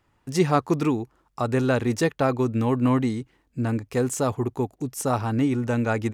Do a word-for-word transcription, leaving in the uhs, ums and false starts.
ಅರ್ಜಿ ಹಾಕುದ್ರೂ ಅದೆಲ್ಲ ರಿಜೆಕ್ಟ್ ಆಗೋದ್ ನೋಡ್ನೋಡಿ ನಂಗ್ ಕೆಲ್ಸ ಹುಡ್ಕೋಕ್ ಉತ್ಸಾಹನೇ ಇಲ್ದಂಗಾಗಿದೆ.